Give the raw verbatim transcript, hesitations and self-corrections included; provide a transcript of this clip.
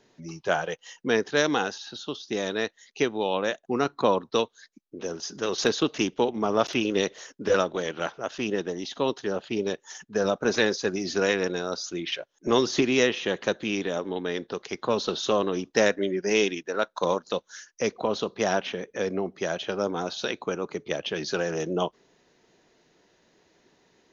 militare, mentre Hamas sostiene che vuole un accordo del, dello stesso tipo, ma la fine della guerra, la fine degli scontri, la fine della presenza di Israele nella striscia. Non si riesce a capire al momento che cosa sono i termini veri dell'accordo e cosa piace e non piace ad Hamas e quello che piace a Israele no.